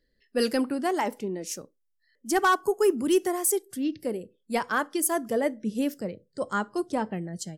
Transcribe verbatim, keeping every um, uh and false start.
Welcome to the life trainer show. जब आपको कोई बुरी तरह से ट्रीट करे या आपके साथ गलत बिहेव करे तो आपको क्या करना चाहिए?